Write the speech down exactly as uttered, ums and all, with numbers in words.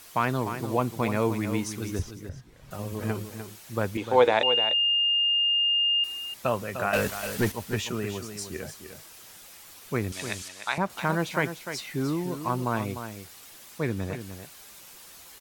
final, final one point oh release was this year. Oh, no. But before that, before that, oh, they got oh, it. It. Officially, it was this year. Wait a minute. Wait a minute. I have Counter-Strike two on my. Wait a minute. Wait a minute.